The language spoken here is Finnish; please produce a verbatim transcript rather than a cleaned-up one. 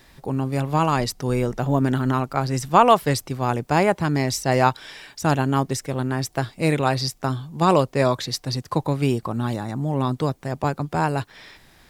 kun on vielä valaistuilta. Huomennahan alkaa siis valofestivaali Päijät-Hämeessä ja saadaan nautiskella näistä erilaisista valoteoksista sit koko viikon ajan. Ja mulla on tuottaja paikan päällä